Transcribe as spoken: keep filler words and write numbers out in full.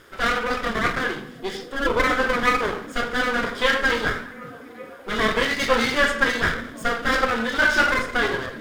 ಅಂತ ಮಾತಾಡಿ ಎಷ್ಟು ಹೋರಾಟಗಳು ಮಾಡ್ತಾರೆ, ಸರ್ಕಾರವನ್ನು ಕೇಳ್ತಾ ಇಲ್ಲ, ನಮ್ಮ ಬೇಡಿಕೆಗಳು ಈಡೇರಿಸ್ತಾ ಇಲ್ಲ, ಸರ್ಕಾರವನ್ನು ನಿರ್ಲಕ್ಷ್ಯ ಪಡಿಸ್ತಾ ಇದ್ದಾರೆ.